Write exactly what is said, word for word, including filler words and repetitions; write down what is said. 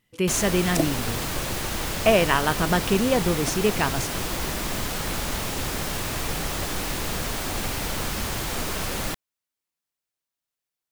Tessa dei Navigli. Era la tabaccheria dove si recava spesso.